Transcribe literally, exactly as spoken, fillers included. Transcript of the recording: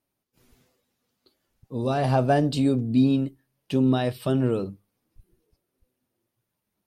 Why haven't you been to my funeral?